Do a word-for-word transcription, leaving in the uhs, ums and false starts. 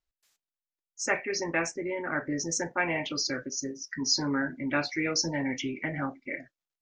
Sectors invested in are business and financial services, consumer, industrials and energy, and healthcare.